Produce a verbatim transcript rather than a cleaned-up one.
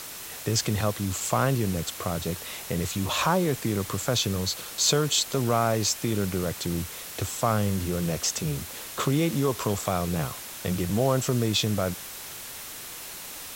This can help you find your next project, and if you hire theater professionals, search the Rise Theater directory to find your next team. Create your profile now and get more information by